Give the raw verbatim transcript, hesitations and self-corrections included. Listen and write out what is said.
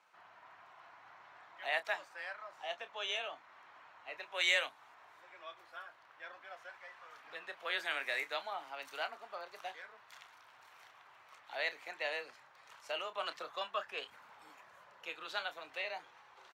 Allá está. Allá está el pollero. Ahí está el pollero. Dice que no va a cruzar. Ya rompió la cerca ahí. Pero... Vende pollos en el mercadito. Vamos a aventurarnos, compa, a ver qué tal. A ver, gente, a ver. Saludos para nuestros compas que, que cruzan la frontera.